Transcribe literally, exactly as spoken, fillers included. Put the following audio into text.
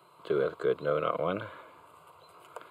do a good no-knot one.